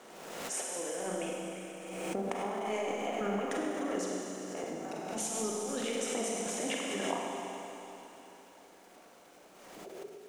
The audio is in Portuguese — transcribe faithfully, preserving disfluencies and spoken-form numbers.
salame. Então é, é muito lindo mesmo. É, passamos alguns dias conhecendo bastante coisa lá.